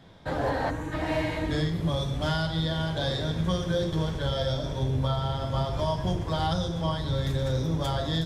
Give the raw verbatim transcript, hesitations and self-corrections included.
Kính mừng Maria đầy ơn phước, Đức Chúa Trời ở cùng bà, bà có phúc lạ hơn mọi người nữ, và